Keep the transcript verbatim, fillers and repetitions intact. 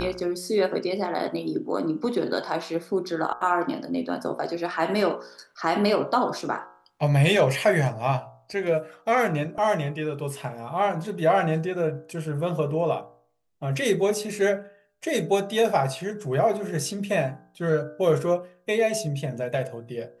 也就是四月份跌下来的那一波，你不觉得它是复制了二二年的那段走法，就是还没有还没有到是吧？哦，没有，差远了。这个二二年二二年跌的多惨啊！二这比二二年跌的就是温和多了啊。这一波其实这一波跌法其实主要就是芯片，就是或者说 A I 芯片在带头跌。